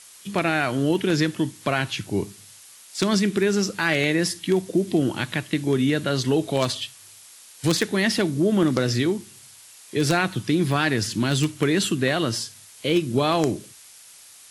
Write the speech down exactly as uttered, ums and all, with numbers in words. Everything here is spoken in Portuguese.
Para um outro exemplo prático, são as empresas aéreas que ocupam a categoria das low cost. Você conhece alguma no Brasil? Exato, tem várias, mas o preço delas é igual